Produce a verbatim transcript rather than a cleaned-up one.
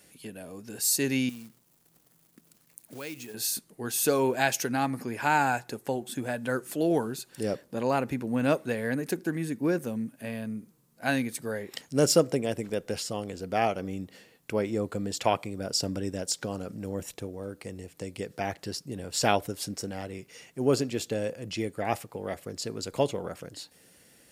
you know, the city wages were so astronomically high to folks who had dirt floors yep. that a lot of people went up there and they took their music with them, and I think it's great. And that's something I think that this song is about. I mean, Dwight Yoakam is talking about somebody that's gone up north to work, and if they get back to, you know, south of Cincinnati, it wasn't just a, a geographical reference, it was a cultural reference.